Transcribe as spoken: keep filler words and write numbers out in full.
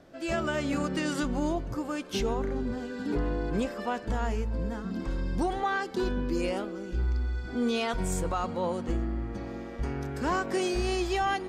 Делают из буквы черной, не хватает нам бумаги белой. Нет свободы, как ее